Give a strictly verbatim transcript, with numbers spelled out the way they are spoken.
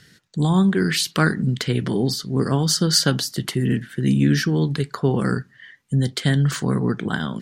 Longer Spartan tables were also substituted for the usual decor in the ten-forward lounge.